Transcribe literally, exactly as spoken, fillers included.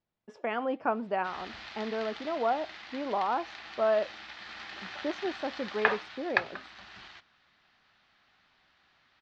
His family comes down, and they're like, you know what? We lost, but this was such a great experience.